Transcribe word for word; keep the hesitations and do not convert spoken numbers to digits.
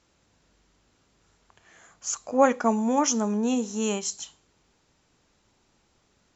сколько можно мне есть